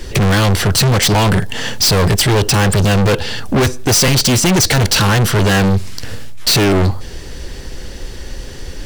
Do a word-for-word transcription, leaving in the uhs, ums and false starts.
around for too much longer. So it's really time for them. But with the Saints, do you think it's kind of time for them to